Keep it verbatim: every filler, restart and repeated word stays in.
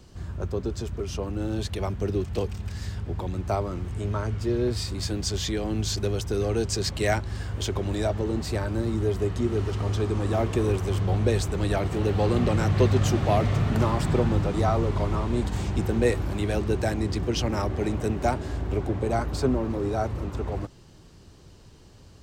a totes les persones que van perdut tot. Ho comentàvem, imatges i sensacions devastadores les que hi ha a la Comunitat Valenciana, i des d'aquí, des del Consell de Mallorca, des dels bombers de Mallorca, els volen donar tot el suport nostre, material, econòmic i també a nivell de tècnics i personal per intentar recuperar la normalitat entre comunitats.